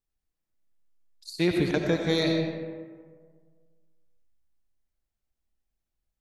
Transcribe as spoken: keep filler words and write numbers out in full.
Sí, fíjate que